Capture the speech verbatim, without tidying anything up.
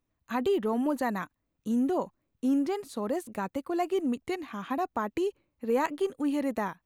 ᱟᱹᱰᱤ ᱨᱚᱢᱚᱡᱟᱱᱟᱜ ! ᱤᱧ ᱫᱚ ᱤᱧᱨᱮᱱ ᱥᱚᱨᱮᱥ ᱜᱟᱛᱮ ᱠᱚ ᱞᱟᱹᱜᱤᱫ ᱢᱤᱫᱴᱟᱝ ᱦᱟᱦᱟᱲᱟ ᱯᱟᱨᱴᱤ ᱨᱮᱭᱟᱜᱤᱧ ᱩᱭᱦᱟᱹᱨ ᱮᱫᱟ ᱾